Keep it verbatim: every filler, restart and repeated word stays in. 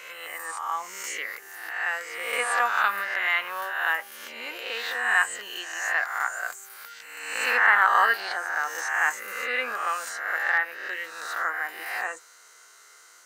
in all new series. As kids don't come with a manual, but communication, that's an easy step process. So you can find out all the details about this class, including the bonus support that I've included in this program, because